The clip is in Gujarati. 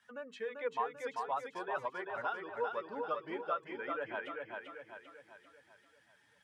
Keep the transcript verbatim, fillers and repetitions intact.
આનંદ છે કે માનસિક સ્વાસ્થ્યને હવે ઘણા લોકો વધુ ગંભીરતાથી લઈ રહ્યા છે.